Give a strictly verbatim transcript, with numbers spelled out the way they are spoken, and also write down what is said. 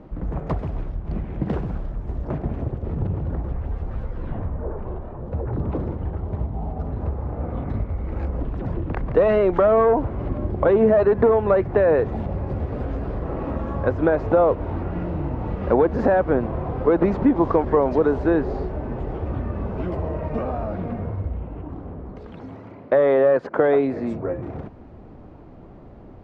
Dang, bro. Why you had to do him like that? That's messed up. And what just happened? Where these people come from? What is this? Hey, that's crazy.